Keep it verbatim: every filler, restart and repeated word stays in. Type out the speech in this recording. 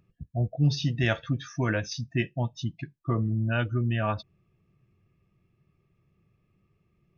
On considère toutefois la cité antique comme une agglomération